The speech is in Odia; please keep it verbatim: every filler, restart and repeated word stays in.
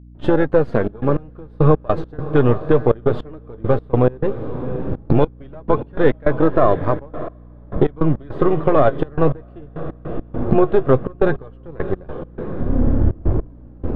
ଚରିତା ସାଙ୍ଗମାନଙ୍କ ସହ ପାଶ୍ଚାତ୍ୟ ନୃତ୍ୟ ପରିବେଷଣ କରିବା ସମୟରେ ମୋ ପିଲା ପକ୍ଷରେ ଏକାଗ୍ରତା ଅଭାବ ଏବଂ ବିଶୃଙ୍ଖଳ ଆଚରଣ ଦେଖି ମୋତେ ପ୍ରକୃତରେ କଷ୍ଟ ଲାଗିଲା।